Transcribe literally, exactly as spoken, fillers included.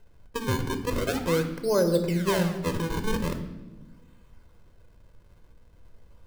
Ой, пойло, пиздец.